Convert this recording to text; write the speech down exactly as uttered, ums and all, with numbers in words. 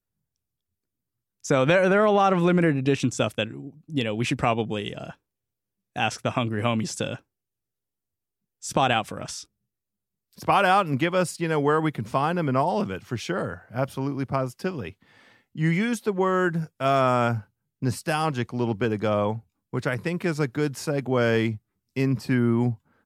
So there there are a lot of limited edition stuff that, you know, we should probably uh, ask the Hungry Homies to spot out for us. Spot out and give us, you know, where we can find them and all of it, for sure. Absolutely, positively. You used the word uh, nostalgic a little bit ago, which I think is a good segue into